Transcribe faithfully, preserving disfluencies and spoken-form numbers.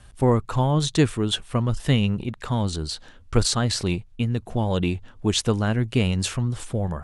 For a cause differs from a thing it causes, precisely in the quality which the latter gains from the former.